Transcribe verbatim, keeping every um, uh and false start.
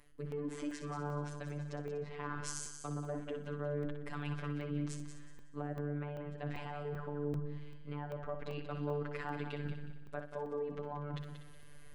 Within six miles of Miss W's house, on the left of the road coming from Leeds, lie the remains of Howley Hall, now the property of Lord Cardigan, but formerly belonged